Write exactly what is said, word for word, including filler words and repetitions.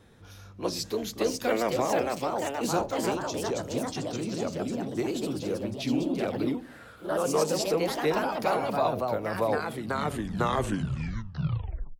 Nós estamos tendo carnaval, carnaval, carnaval, exatamente, dia vinte e três de abril, desde o dia vinte e um de abril, nós, nós estamos tendo carnaval, carnaval, nave, nave, nave.